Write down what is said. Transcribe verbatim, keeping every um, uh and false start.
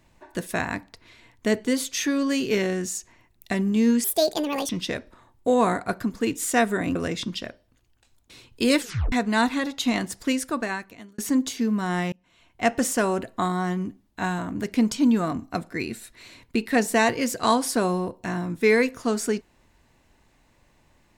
the fact that this truly is a new state in the relationship or a complete severing relationship. If you have not had a chance, please go back and listen to my episode on um, the continuum of grief, because that is also um, very closely